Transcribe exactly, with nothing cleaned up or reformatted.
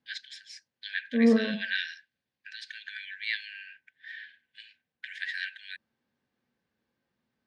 más cosas. No me actualizaba mm. nada. Entonces como que me volvía un, un profesional como